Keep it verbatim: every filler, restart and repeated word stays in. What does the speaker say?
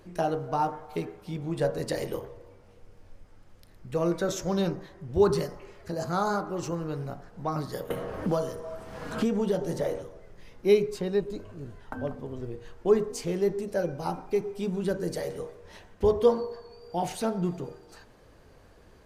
তার বাপকে কি বুঝাতে চাইল? জলটা শোনেন, বোঝেন, খালি হাঁ হাঁ করে শুনবেন না, বাঁশ যাবে। বলেন কি বুঝাতে চাইল? এই ছেলেটি অল্প করে দেবে, ওই ছেলেটি তার বাপকে কি বুঝাতে চাইল? প্রথম অপশান দুটো,